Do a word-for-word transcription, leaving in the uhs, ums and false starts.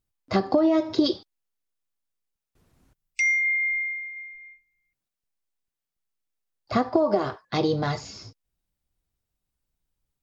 たこ焼き。たこがあります。